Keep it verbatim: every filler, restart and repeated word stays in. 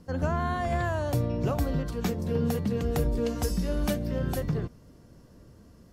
Blow me little, little, little, little, little, little, little.